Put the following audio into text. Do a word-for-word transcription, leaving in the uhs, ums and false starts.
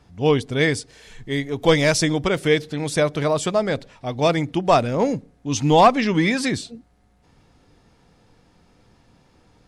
dois, três, e conhecem o prefeito, tem um certo relacionamento. Agora, em Tubarão, os nove juízes...